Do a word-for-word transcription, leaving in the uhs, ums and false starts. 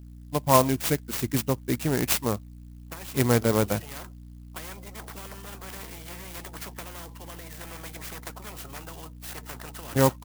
Bunda puanı yüksekti. sekiz nokta iki mi üç mü? I M D B'de. Yok.